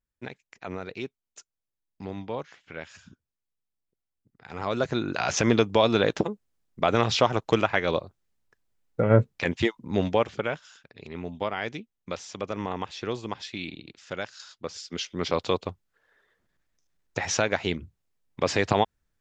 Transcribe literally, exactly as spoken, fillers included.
هناك انا لقيت ممبار فراخ. انا هقول لك الاسامي الاطباق اللي لقيتها، بعدين هشرح لك كل حاجه بقى. تمام. كان في ممبار فراخ، يعني ممبار عادي بس بدل ما محشي رز محشي فراخ، بس مش مش قطاطه. تحسها جحيم، بس هي طعمها